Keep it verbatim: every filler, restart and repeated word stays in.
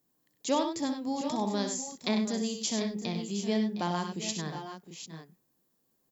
John Turnbull Thomson, Anthony Chen and Vivian Balakrishnan.